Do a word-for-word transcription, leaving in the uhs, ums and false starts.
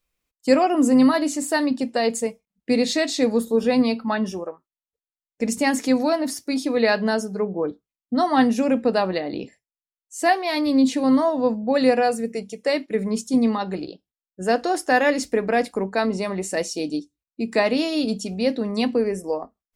Террором занимались и сами китайцы, перешедшие в услужение к маньчжурам. Крестьянские войны вспыхивали одна за другой, но маньчжуры подавляли их. Сами они ничего нового в более развитый Китай привнести не могли, зато старались прибрать к рукам земли соседей. И Корее, и Тибету не повезло.